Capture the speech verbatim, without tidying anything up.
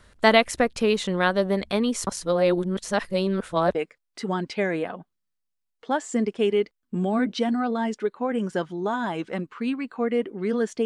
that expectation rather than any to Ontario. Plus syndicated more generalized recordings of live and pre-recorded real estate